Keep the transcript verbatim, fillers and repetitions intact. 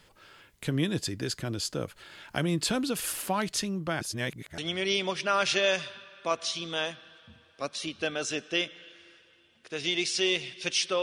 community, this kind of stuff. I mean, in terms of fighting back... Milí, možná, že patříme, patříte mezi ty, kteří když si přečtou